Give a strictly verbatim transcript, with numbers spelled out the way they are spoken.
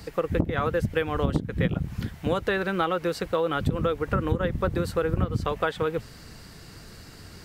ಕೊರಕಕ್ಕೆ ಯಾವುದೇ ಸ್ಪ್ರೇ ಮಾಡೋ ಅವಶ್ಯಕತೆ ಇಲ್ಲ. ಮೂವತ್ತೈದರಿಂದ ನಲವತ್ತು ದಿವಸಕ್ಕೆ ಅವನ್ನ ಹಚ್ಕೊಂಡು ಹೋಗಿಬಿಟ್ರೆ ನೂರ ಇಪ್ಪತ್ತು ದಿವಸವರೆಗೂ ಅದು ಸಾವಕಾಶವಾಗಿ